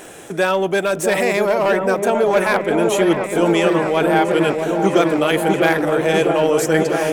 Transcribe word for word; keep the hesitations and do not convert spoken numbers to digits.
down a little bit, and I'd say, hey, all right, now tell me what happened, and she would fill me in on what happened and who got the knife in the back of her head and all those things.